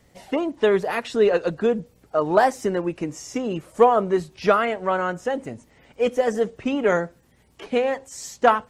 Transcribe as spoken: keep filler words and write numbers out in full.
I think there's actually a, a good a lesson that we can see from this giant run-on sentence. It's as if Peter can't stop